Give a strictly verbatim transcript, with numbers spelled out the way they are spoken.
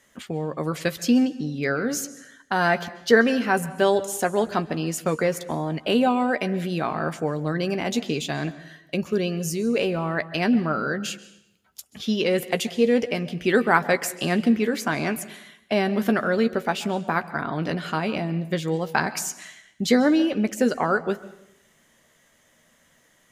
for over fifteen years. Uh, Jeremy has built several companies focused on A R and V R for learning and education, including Zoo A R and Merge. He is educated in computer graphics and computer science, and with an early professional background in high-end visual effects. Jeremy mixes art with